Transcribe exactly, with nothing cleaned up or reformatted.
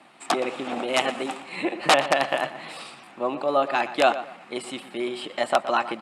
Que merda, hein? Vamos colocar aqui, ó, esse feixe, essa placa